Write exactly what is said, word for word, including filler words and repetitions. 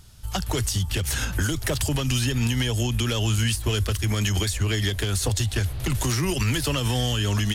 aquatique. Le quatre-vingt-douzième numéro de la revue Histoire et Patrimoine du Bressurais, il y a sorti il y a quelques jours, met en avant et en lumière